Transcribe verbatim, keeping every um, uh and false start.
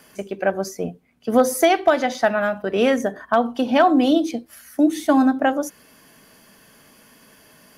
aqui para você. Que você pode achar na natureza algo que realmente funciona para você.